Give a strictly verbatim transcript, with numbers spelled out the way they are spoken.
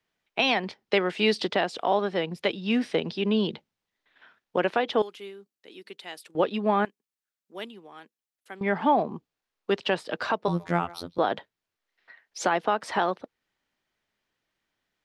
And they refuse to test all the things that you think you need. What if I told you that you could test what you want, when you want, from your home with just a couple of drops of blood? Cyphox Health